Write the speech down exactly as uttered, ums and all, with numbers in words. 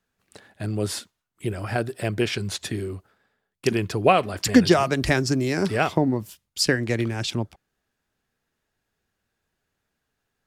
and was, you know, had ambitions to get into wildlife it's management. Good job in Tanzania, yeah. home of Serengeti National Park.